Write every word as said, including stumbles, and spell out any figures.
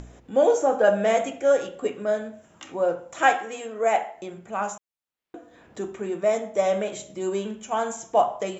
Most of the medical equipment were tightly wrapped in plastic to prevent damage during transportation.